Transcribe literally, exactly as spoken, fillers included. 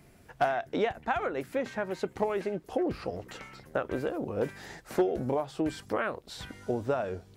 Uh, yeah, apparently fish have a surprising penchant, that was their word, for Brussels sprouts, although